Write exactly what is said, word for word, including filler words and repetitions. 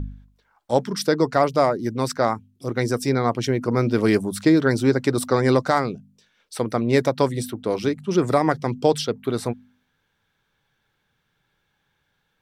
Oprócz tego każda jednostka organizacyjna na poziomie komendy wojewódzkiej organizuje takie doskonalenie lokalne. Są tam nieetatowi instruktorzy, którzy w ramach tam potrzeb, które są